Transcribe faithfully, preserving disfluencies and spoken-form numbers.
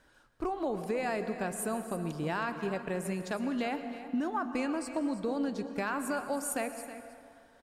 Promover a educação familiar que represente a mulher não apenas como dona de casa ou sexo,